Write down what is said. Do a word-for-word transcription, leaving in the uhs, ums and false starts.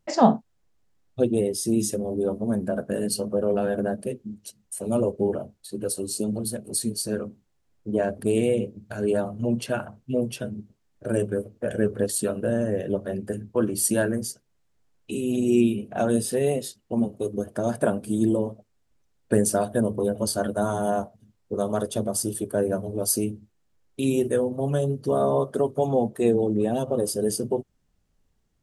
Eso. Oye, sí, se me olvidó comentarte eso, pero la verdad que fue una locura, si te soy cien por ciento sincero, ya que había mucha, mucha repre- represión de los entes policiales y a veces como que tú estabas tranquilo, pensabas que no podía pasar nada, una marcha pacífica, digámoslo así, y de un momento a otro como que volvían a aparecer ese